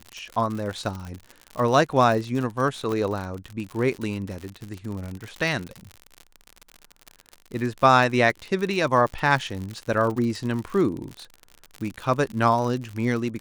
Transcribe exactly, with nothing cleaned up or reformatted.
on their side, are likewise universally allowed to be greatly indebted to the human understanding. It is by the activity of our passions that our reason improves. We covet knowledge merely